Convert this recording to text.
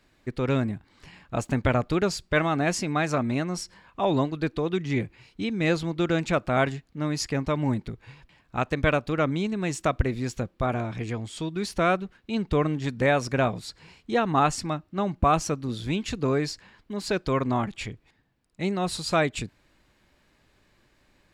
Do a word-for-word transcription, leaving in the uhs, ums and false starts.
litorânea. As temperaturas permanecem mais amenas ao longo de todo o dia e mesmo durante a tarde não esquenta muito. A temperatura mínima está prevista para a região sul do estado em torno de dez graus e a máxima não passa dos vinte e dois no setor norte. Em nosso site